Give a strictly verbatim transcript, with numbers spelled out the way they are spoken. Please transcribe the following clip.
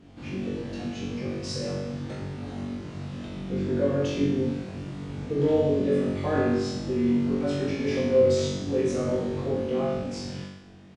should get potential joint sale. Um, with regard to the role of the different parties, the request for judicial notice lays out all the court documents.